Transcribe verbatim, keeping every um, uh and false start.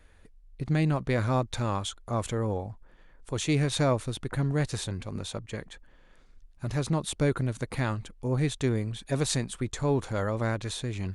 It may not be a hard task, after all, for she herself has become reticent on the subject, and has not spoken of the Count or his doings ever since we told her of our decision.